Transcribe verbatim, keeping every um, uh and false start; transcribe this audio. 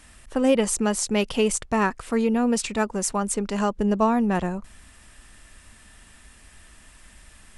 Philetus must make haste back, for you know Mister Douglas wants him to help in the barn meadow.